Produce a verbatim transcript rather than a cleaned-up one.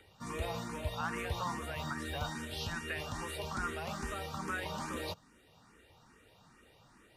ありがとうございました。終点細村ラインワーク前に到着。